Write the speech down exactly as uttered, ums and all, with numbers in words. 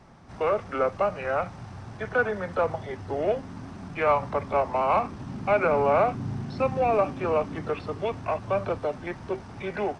per delapan ya. Kita diminta menghitung. Yang pertama adalah semua laki-laki tersebut akan tetap hidup.